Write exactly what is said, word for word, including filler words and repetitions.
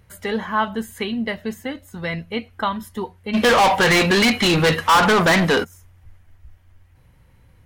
still have the same deficits when it comes to interoperability with other vendors.